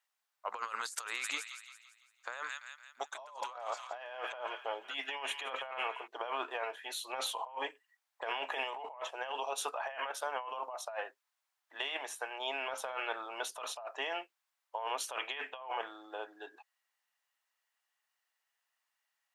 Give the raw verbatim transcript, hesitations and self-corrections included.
عقبال ما المستر يجي فاهم ممكن تاخد وقت. ايوه دي دي مشكله فعلا. انا كنت بقابل يعني في ناس صحابي كان ممكن يروحوا عشان ياخدوا حصه احياء مثلا يقعدوا اربع ساعات ليه مستنيين مثلا المستر ساعتين او المستر جه اداهم ال